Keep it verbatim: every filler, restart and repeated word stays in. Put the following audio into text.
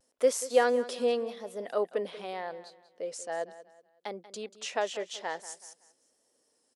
"This young king has an open hand," they said, "and deep treasure chests.